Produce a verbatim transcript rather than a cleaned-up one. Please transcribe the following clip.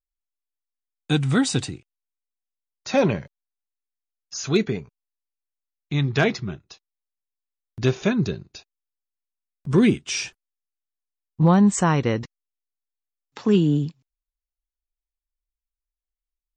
Adversity. Tenor. Sweeping. Indictment. Defendant. Breach. One-sided. Plea.